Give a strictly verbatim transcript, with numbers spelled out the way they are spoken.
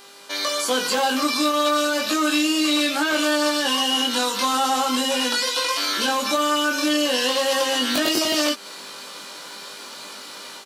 صجال مقدوري مهلا نوبامن نوبامن